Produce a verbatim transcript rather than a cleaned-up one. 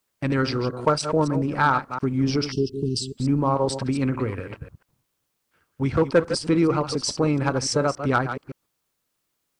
and there is a request form in the app for users to request new models to be integrated. We hope that this video helps explain how to set up the I P